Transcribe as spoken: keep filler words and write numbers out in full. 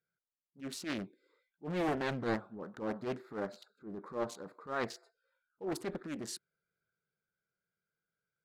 You see, when we remember what God did for us through the cross of Christ, what was typically displayed